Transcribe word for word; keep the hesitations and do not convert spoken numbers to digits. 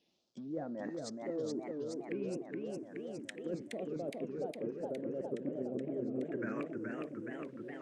Yeah, man. Yeah, man. So, man, so, man, man, man, man, man, let's talk about the about about about about about about about about about about